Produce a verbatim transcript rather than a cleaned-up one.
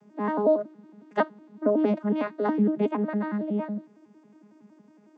เรากับรูมเมทคนนี้เราอยู่ด้วยกันมานานหรือยัง